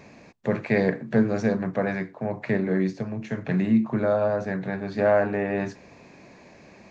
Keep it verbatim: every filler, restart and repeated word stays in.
porque, pues no sé, me parece como que lo he visto mucho en películas, en redes sociales,